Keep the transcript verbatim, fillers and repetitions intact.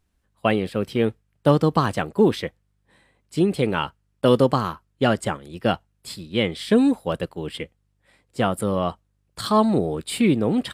欢迎收听兜兜爸讲故事。今天啊，兜兜爸要讲一个体验生活的故事，叫做《汤姆去农场》。